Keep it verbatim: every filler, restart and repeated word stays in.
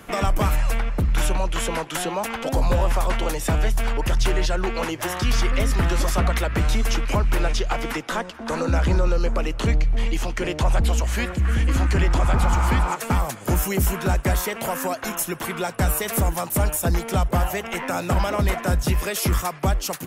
dans la part. Doucement, doucement, doucement. Pourquoi mon ref a retourné sa veste? Au quartier les jaloux on est vestis. G S mille deux cent cinquante la béquille. Tu prends le penalty avec des tracks. Dans nos narines on ne met pas les trucs. Ils font que les transactions sur fut. Ils font que les transactions sur fut. Refou et fou de la gâchette. trois fois X le prix de la cassette. Cent vingt-cinq ça nique la bavette. État normal en état d'ivresse. Je suis rabat,